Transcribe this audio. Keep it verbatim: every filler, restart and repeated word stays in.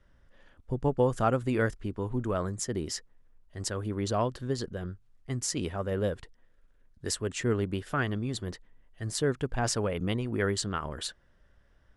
Popopo thought of the earth people who dwell in cities, and so he resolved to visit them and see how they lived. This would surely be fine amusement, and serve to pass away many wearisome hours.